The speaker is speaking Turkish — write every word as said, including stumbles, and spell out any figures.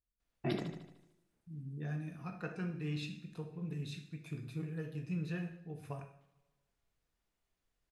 Aynen. Yani hakikaten değişik bir toplum, değişik bir kültüre gidince o fark